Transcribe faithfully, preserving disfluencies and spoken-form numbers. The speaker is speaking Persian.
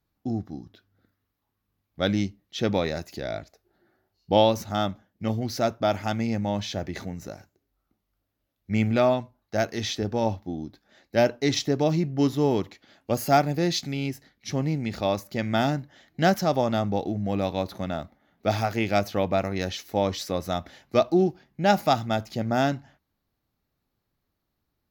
او بود. ولی چه باید کرد؟ باز هم نحوست بر همه ما شبیخون زد. میملام در اشتباه بود، در اشتباهی بزرگ، و سرنوشت نیز چنین می‌خواست که من نتوانم با او ملاقات کنم و حقیقت را برایش فاش سازم و او نفهمد که من